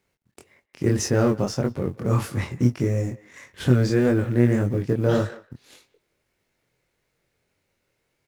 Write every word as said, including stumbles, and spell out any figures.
que él se va a pasar por profe y que nos lleva a los nenes a cualquier lado.